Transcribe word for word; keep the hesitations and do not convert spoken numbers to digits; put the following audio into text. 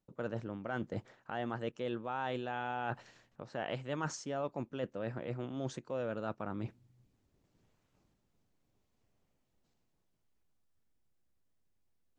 súper deslumbrante. Además de que él baila, o sea, es demasiado completo, es, es un músico de verdad para mí.